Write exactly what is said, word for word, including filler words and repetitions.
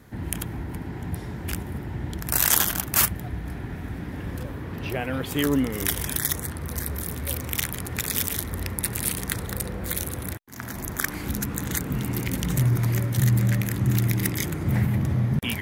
Degeneracy removed.